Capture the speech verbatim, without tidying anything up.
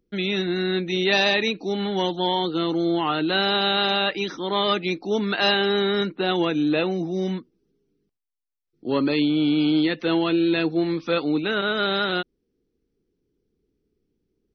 من دياركم وظاهروا على إخراجكم أن تولوهم ومن يتولهم فأولئك